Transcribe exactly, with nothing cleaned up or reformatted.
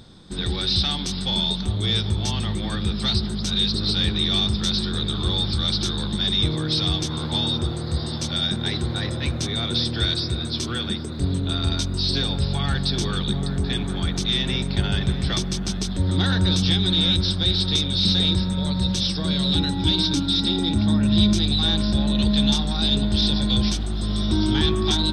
There was some fault with one or more of the thrusters, that is to say the yaw thruster or the roll thruster or many or some or all of them. Uh, I, I think we ought to stress that it's really uh, still far too early to pinpoint any kind of trouble. America's Gemini eight space team is safe aboard the destroyer Leonard Mason, steaming toward an evening landfall at Okinawa in the Pacific Ocean. Command pilot